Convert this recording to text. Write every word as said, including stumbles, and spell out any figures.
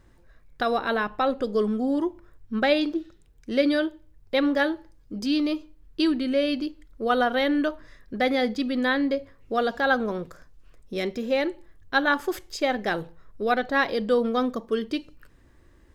tawa ala paltogol nguuru mbaydi leñol ɗemgal diine iwdi leydi wala rendo dañal jibinande wala kala gonka yanti hen ala fof cergal waɗata e dow gonka politique